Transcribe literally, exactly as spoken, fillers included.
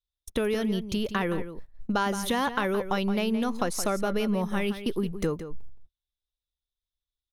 স্তৰীয় নীতি আৰু বাজ্ৰা আৰু অন্যান্য শস্যৰ বাবে মহাঋষি উদ্যোগ